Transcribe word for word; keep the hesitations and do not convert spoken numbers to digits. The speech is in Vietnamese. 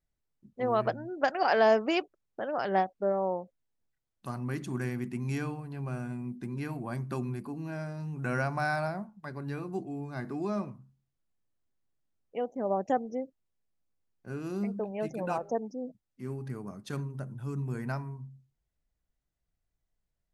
Nhưng mà vẫn Ôi, vẫn gọi là vi ai pi, vẫn gọi là pro. toàn mấy chủ đề về tình yêu, nhưng mà tình yêu của anh Tùng thì cũng ờ, drama lắm. Mày còn nhớ vụ Hải Tú không? Yêu Thiều Bảo Trâm chứ. Ừ, Anh Tùng yêu thì cái Thiều Bảo đợt Trâm chứ. yêu Thiều Bảo Trâm tận hơn mười năm.